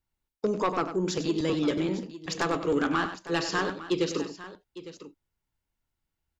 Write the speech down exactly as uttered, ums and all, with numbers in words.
Un cop aconseguit l'aïllament, estava programat l'assalt i destrucció.